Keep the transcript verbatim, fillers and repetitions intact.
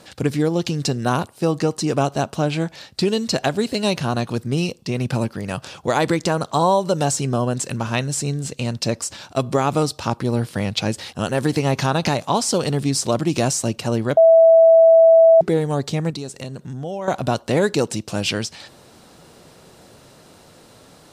But if you're looking to not feel guilty about that pleasure, tune in to Everything Iconic with me, Danny Pellegrino, where I break down all the messy moments and behind-the-scenes antics of Bravo's popular franchise. And on Everything Iconic, I also interview celebrity guests like Kelly Ripa, Barrymore, Cameron Diaz, and more about their guilty pleasures.